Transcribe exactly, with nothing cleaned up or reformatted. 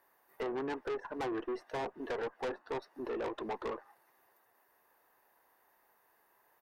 en una empresa mayorista de repuestos del automotor.